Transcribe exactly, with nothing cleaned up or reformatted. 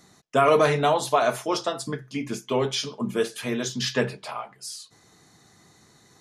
Darüber hinaus war er Vorstandsmitglied des Deutschen und Westfälischen Städtetages.